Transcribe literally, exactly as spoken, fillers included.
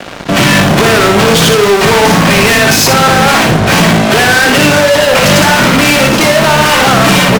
When I wish you won't be answer, then I knew it was time for me to get up.